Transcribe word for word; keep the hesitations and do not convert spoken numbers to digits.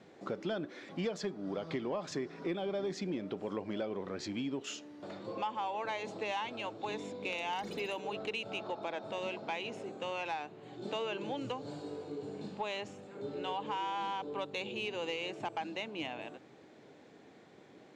Catlán, y asegura que lo hace en agradecimiento por los milagros recibidos. Más ahora este año, pues, que ha sido muy crítico para todo el país y toda la, todo el mundo, pues nos ha protegido de esa pandemia, ¿verdad?